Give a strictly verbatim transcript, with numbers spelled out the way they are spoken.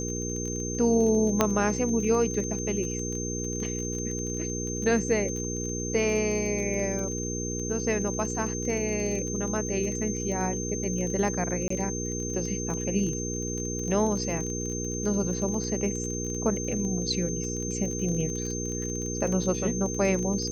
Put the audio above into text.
tu mamá se murió y tú estás feliz. No sé, te, no sé, no pasaste una materia esencial que tenías de la carrera, entonces estás feliz. No, o sea, nosotros somos seres con emociones y sentimientos. O sea, nosotros ¿Sí? no podemos